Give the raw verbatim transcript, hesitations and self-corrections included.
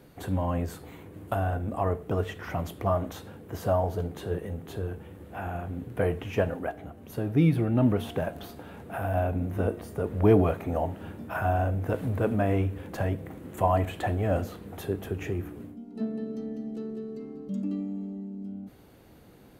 optimize um, our ability to transplant the cells into, into um, very degenerate retina. So these are a number of steps um, that, that we're working on um, that, that may take five to ten years to, to achieve.